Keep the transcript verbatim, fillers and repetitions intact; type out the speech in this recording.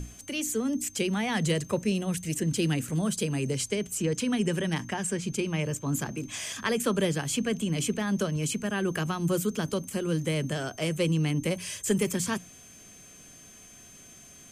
Sunt cei mai ageri, copiii noștri sunt cei mai frumoși, cei mai deștepți, cei mai devreme acasă și cei mai responsabili. Alex Obreja, și pe tine, și pe Antonie, și pe Raluca, v-am văzut la tot felul de, de evenimente. Sunteți așa